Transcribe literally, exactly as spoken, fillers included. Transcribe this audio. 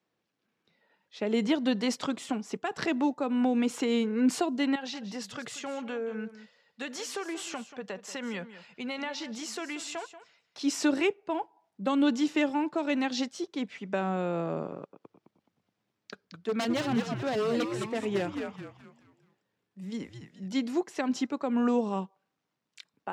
J'allais dire de destruction. C'est pas très beau comme mot, mais c'est une sorte d'énergie de destruction, de, de dissolution peut-être, c'est mieux. Une énergie de dissolution qui se répand dans nos différents corps énergétiques et puis bah, de manière un petit peu à l'extérieur. Dites-vous que c'est un petit peu comme l'aura.